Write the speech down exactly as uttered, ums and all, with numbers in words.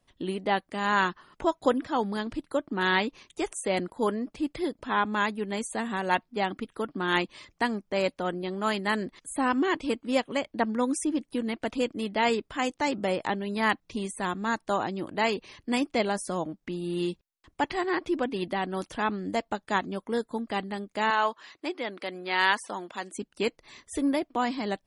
หรือดากาพวกคนเข้าเมืองผิดกฎหมาย เจ็ดแสน คนที่ถูกพามาอยู่ในสหรัฐอย่างผิดกฎหมายตั้งแต่ตอนยังน้อยนั้นสามารถเฮ็ดเวียกและดำรงชีวิตอยู่ในประเทศนี้ได้ภายใต้ใบอนุญาตที่สามารถต่ออายุได้ในแต่ละสองปีประธานาธิบดีโดนัลด์ทรัมป์ได้ประกาศยกเลิกโครงการดังกล่าวในเดือนกันยายนสองพันสิบเจ็ดซึ่งได้ปล่อยให้รั